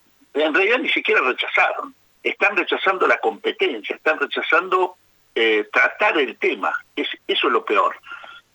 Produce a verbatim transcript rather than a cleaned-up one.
en realidad ni siquiera rechazaron, están rechazando la competencia, están rechazando eh, tratar el tema, es, eso es lo peor.